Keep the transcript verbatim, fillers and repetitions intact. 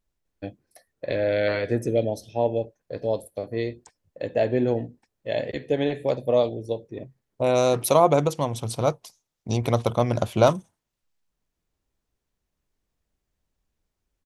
آه، تنزل بقى مع صحابك، آه، تقعد في كافيه، آه، تقابلهم. يعني إيه بتعمل ايه في وقت فراغك بالظبط يعني؟ أه بصراحة بحب أسمع مسلسلات، يمكن أكتر كمان من أفلام.